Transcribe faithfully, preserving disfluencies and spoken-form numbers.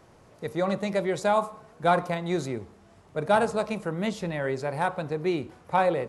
If you only think of yourself, God can't use you. But God is looking for missionaries that happen to be pilots,